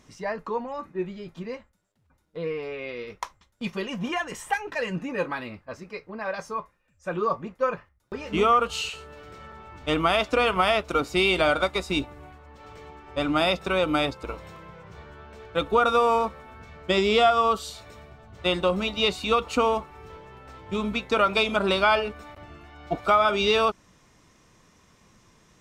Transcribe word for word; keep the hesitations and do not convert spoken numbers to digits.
Especial como de D J Kire. Eh, y feliz día de San Valentín, hermane. Así que un abrazo. Saludos, Víctor. Oye, George, el maestro del maestro, sí, la verdad que sí. El maestro del maestro. Recuerdo mediados del dos mil dieciocho que un Víctor and Gamer legal buscaba videos